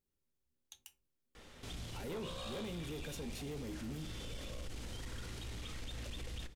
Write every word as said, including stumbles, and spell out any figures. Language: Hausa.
A yau yanayin zai kasance mai dumi.